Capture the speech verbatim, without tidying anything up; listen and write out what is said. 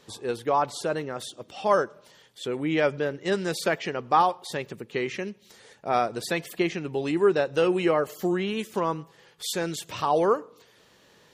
is God setting us apart. So we have been in this section about sanctification, uh, the sanctification of the believer, that though we are free from sin's power,